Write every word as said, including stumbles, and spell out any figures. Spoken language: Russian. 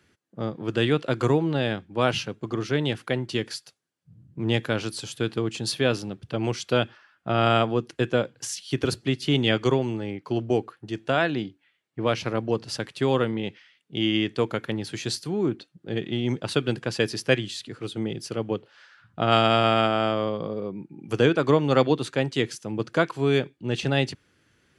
э, выдает огромное ваше погружение в контекст. Мне кажется, что это очень связано, потому что а, вот это хитросплетение, огромный клубок деталей, и ваша работа с актерами, и то, как они существуют, и особенно это касается исторических, разумеется, работ, а, выдает огромную работу с контекстом. Вот как вы начинаете